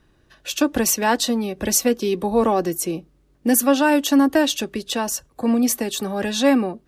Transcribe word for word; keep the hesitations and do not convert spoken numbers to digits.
що присвячені Пресвятій Богородиці. Незважаючи на те, що під час комуністичного режиму